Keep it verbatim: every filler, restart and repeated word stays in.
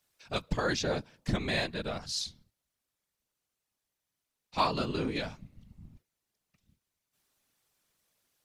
of Persia commanded us. Hallelujah.